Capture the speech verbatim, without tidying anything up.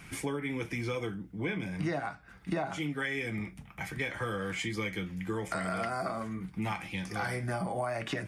flirting with these other women. Yeah, yeah. Jean Grey and I forget her. She's like a girlfriend. Um, not him. I know. Why I can't